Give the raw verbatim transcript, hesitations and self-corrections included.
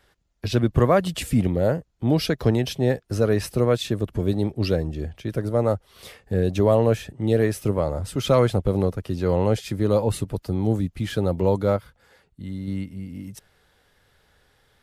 Żeby prowadzić firmę, muszę koniecznie zarejestrować się w odpowiednim urzędzie, czyli tak zwana działalność nierejestrowana. Słyszałeś na pewno o takiej działalności, wiele osób o tym mówi, pisze na blogach i... i